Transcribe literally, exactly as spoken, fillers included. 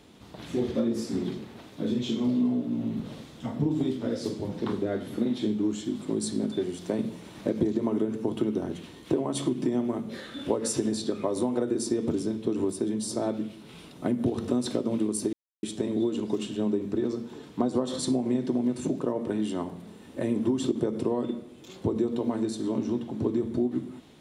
fortalecido. A gente não, não, não aproveitar essa oportunidade frente à indústria e o conhecimento que a gente tem é perder uma grande oportunidade. Então, eu acho que o tema pode ser nesse diapasão. Agradecer a presença de todos vocês. A gente sabe a importância que cada um de vocês tem hoje no cotidiano da empresa, mas eu acho que esse momento é um momento fulcral para a região. É a indústria do petróleo poder tomar decisões junto com o poder público